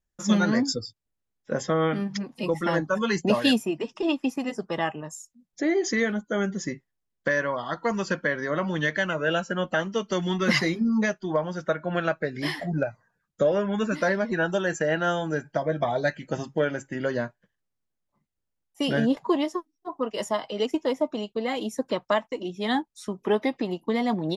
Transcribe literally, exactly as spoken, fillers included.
son Ujú, anexos. O sea, son ujú, complementando exacto. la historia. Difícil, es que es difícil de superarlas. Sí, sí, honestamente sí. Pero ah, cuando se perdió la muñeca Anabel hace no tanto, todo el mundo decía, Inga, tú vamos a estar como en la película. Todo el mundo se estaba imaginando la escena donde estaba el Balak y cosas por el estilo ya. Sí, ¿Eh? y es curioso porque, o sea, el éxito de esa película hizo que aparte le hicieran su propia película a la muñeca.